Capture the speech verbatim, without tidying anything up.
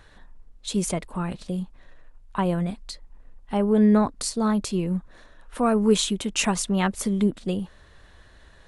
she said quietly. "I own it. I will not lie to you, for I wish you to trust me absolutely."